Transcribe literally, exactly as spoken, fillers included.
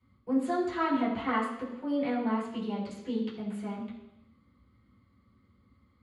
When some time had passed, the queen at last began to speak, and said,